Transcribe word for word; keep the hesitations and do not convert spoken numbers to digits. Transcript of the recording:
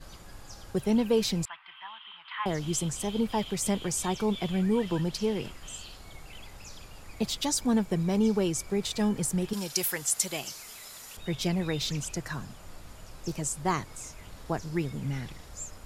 with innovations like developing a tire using seventy-five percent recycled and renewable materials. It's just one of the many ways Bridgestone is making a difference today for generations to come, because that's what really matters.